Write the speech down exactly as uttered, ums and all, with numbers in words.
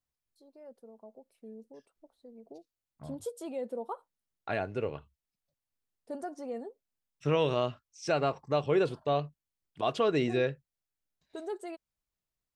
찌개에 들어가고 길고 초록색이고 어. 김치찌개에 들어가? 아니 안 들어가. 된장찌개는? 들어가. 진짜 나 나 거의 다 줬다. 맞춰야 돼 된, 이제. 된장찌개